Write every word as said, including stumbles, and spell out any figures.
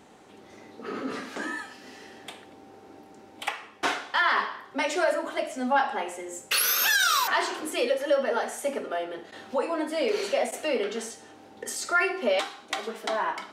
Ah! Make sure it's all clicked in the right places. As you can see, it looks a little bit like sick at the moment. What you want to do is get a spoon and just scrape it. Get a whiff of that.